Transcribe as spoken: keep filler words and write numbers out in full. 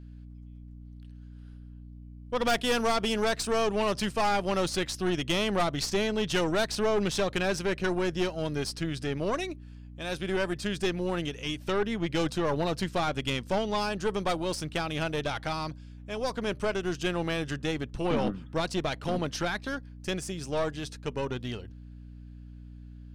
Welcome back in. Robbie and Rexroad, one oh two point five, one oh six point three The Game. Robbie Stanley, Joe Rexroad, Michelle Knezovic here with you on this Tuesday morning. And as we do every Tuesday morning at eight thirty, we go to our one oh two point five The Game phone line, driven by Wilson County Hyundai dot com. And welcome in Predators General Manager David Poile, brought to you by Coleman Tractor, Tennessee's largest Kubota dealer.